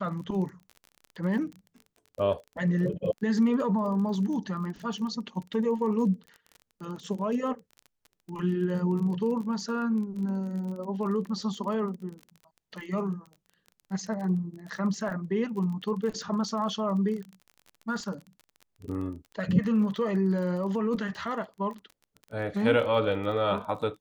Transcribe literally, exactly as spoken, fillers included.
بتاع الموتور. تمام. اه يعني ال- لازم يبقى م- مظبوط، يعني ما ينفعش مثلا تحط لي اوفرلود صغير وال- والموتور مثلا اوفرلود مثلا صغير، تيار مثلا خمسة امبير والموتور بيسحب مثلا عشرة امبير مثلا. امم تأكيد الموتور الاوفرلود هيتحرق برضه. فاهم؟ هيتحرق اه لان انا حاطط